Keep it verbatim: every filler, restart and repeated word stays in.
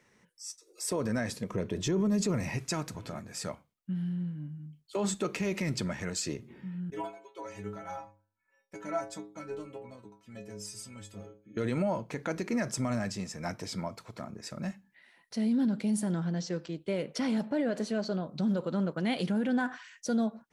そうでない人に比べてじゅうぶんのいちぐらい減っちゃうってことなんですよ。うん、そうすると経験値も減るし、うん、いろんなことが減るから、だから直感でどんどんどんどん決めて進む人よりも結果的にはつまらない人生になってしまうってことなんですよね。じゃあ今の健さんのお話を聞いて、じゃあやっぱり私はそのどんどこどんどこね、いろいろなその